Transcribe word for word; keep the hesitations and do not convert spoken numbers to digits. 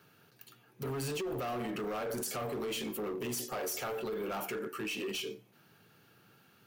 The residual value derives its calculation from a base price calculated after depreciation.